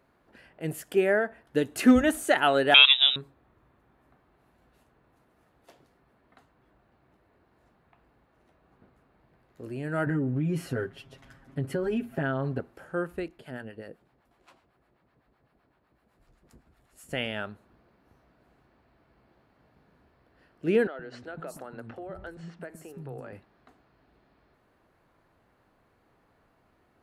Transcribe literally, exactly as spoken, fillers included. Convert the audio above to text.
and scare the tuna salad out of them. Leonardo researched until he found the perfect candidate. Sam. Leonardo snuck up on the poor, unsuspecting boy.